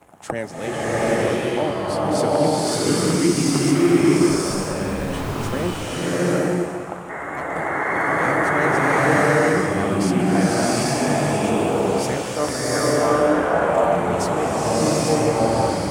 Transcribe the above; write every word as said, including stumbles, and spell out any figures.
translation of so